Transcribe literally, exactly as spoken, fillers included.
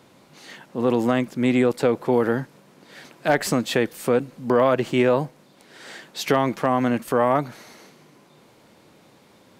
A little length medial toe quarter. Excellent shaped foot, broad heel, strong prominent frog.